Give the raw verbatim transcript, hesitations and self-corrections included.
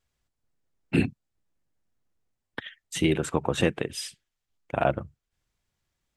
Sí, los cocosetes. Claro.